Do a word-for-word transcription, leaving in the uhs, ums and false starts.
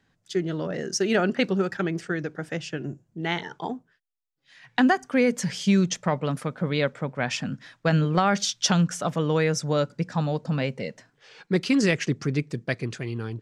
junior lawyers, you know, and people who are coming through the profession now. And that creates a huge problem for career progression when large chunks of a lawyer's work become automated. McKinsey actually predicted back in twenty nine